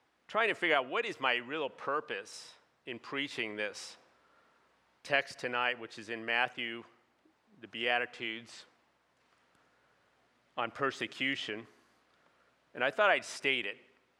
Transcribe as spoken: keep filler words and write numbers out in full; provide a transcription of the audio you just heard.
trying to figure out what is my real purpose in preaching this text tonight, which is in Matthew, the Beatitudes, on persecution. And I thought I'd state it.